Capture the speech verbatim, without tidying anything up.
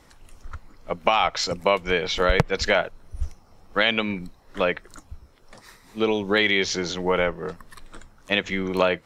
a box above this, right? That's got random like little radiuses and whatever. And if you like